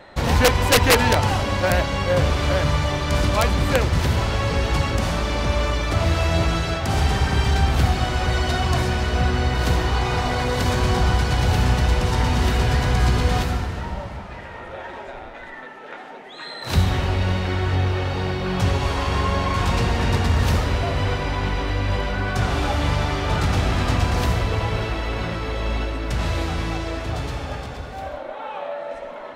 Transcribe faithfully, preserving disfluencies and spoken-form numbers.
Do jeito que você queria. É, é, é. Faz o seu.